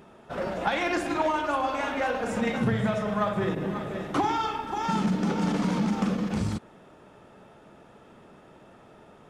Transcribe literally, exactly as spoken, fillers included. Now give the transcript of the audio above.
I hear this little one now, I'm going to sneak freeze or some rapping. Come on, come on!